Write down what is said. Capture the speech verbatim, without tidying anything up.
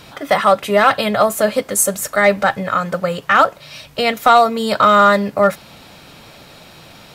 if it helped you out, and also hit the subscribe button on the way out, and follow me on or